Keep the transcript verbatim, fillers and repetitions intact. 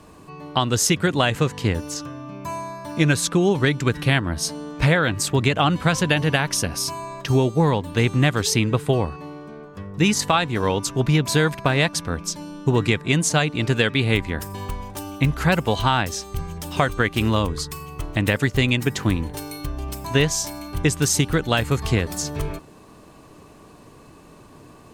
On The Secret Life of Kids. In a school rigged with cameras, parents will get unprecedented access to a world they've never seen before. These five-year-olds will be observed by experts who will give insight into their behavior. Incredible highs, heartbreaking lows, and everything in between. This is The Secret Life of Kids.